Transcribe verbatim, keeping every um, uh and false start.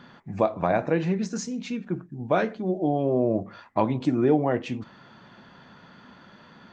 Vai, vai atrás de revista científica. Vai que o, o- alguém que leu um artigo